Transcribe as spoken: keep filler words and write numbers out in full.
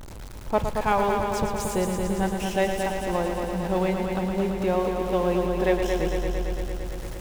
Porcawl twpsyn nantlle tabloid yn rhywun ymwleidiol i ddoi drewllyd.